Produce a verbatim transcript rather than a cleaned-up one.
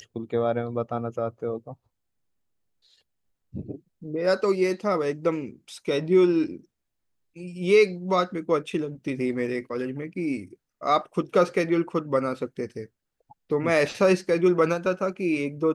School के बारे में बताना चाहते हो तो। मेरा तो ये था एकदम स्केड्यूल। ये एक बात मेरे को अच्छी लगती थी मेरे कॉलेज में कि आप खुद का स्केड्यूल खुद बना सकते थे। तो मैं ऐसा स्केड्यूल बनाता था कि एक दो